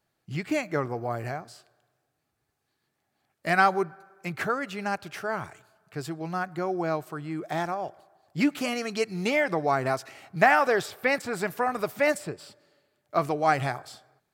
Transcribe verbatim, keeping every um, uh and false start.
You can't go to the White House. And I would encourage you not to try, because it will not go well for you at all. You can't even get near the White House. Now there's fences in front of the fences of the White House.